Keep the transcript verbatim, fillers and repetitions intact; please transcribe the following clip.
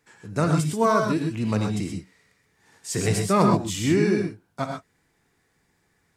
dans l'histoire de l'humanité. C'est l'instant où Dieu a